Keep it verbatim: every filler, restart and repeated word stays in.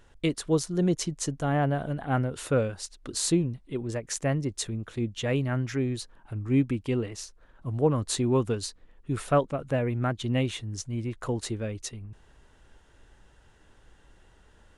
It was limited to Diana and Anne at first, but soon it was extended to include Jane Andrews and Ruby Gillis and one or two others who felt that their imaginations needed cultivating.